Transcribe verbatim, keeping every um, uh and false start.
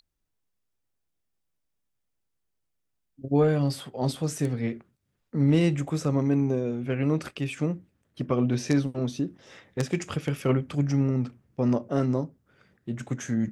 Ouais, en, so- en soi, c'est vrai. Mais du coup, ça m'amène euh, vers une autre question qui parle de saison aussi. Est-ce que tu préfères faire le tour du monde pendant un an et du coup, tu,